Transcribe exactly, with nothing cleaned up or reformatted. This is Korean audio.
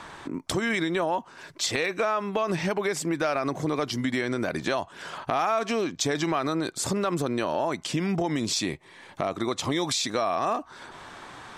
토요일은요, 제가 한번 해보겠습니다라는 코너가 준비되어 있는 날이죠. 아주 재주 많은 선남선녀 김보민 씨, 아, 그리고 정혁 씨가